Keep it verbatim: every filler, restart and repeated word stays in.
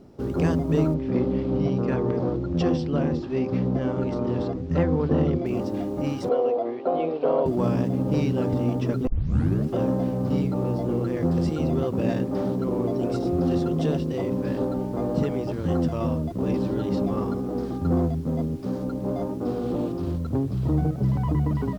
He got big feet, he got ripped just last week. Now he sniffs everyone that he meets. He smells like fruit, you know why. He likes to eat chocolate. He has no hair cause he's real bad. No one thinks this was just a fat. Timmy's really tall, but he's really small.